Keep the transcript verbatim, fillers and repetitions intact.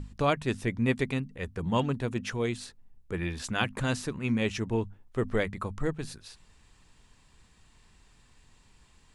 Thought is significant at the moment of a choice, but it is not constantly measurable for practical purposes.